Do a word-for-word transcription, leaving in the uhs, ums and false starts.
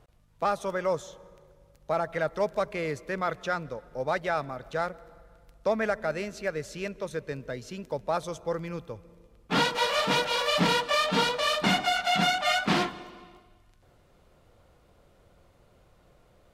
Paso veloz, para que la tropa que esté marchando o vaya a marchar tome la cadencia de ciento setenta y cinco pasos por minuto.